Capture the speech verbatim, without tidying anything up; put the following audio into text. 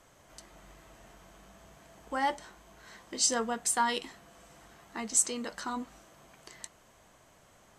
web, which is a website, ida steen dot com.